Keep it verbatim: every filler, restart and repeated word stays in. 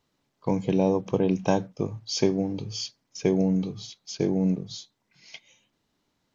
congelado por el tacto, segundos, segundos, segundos.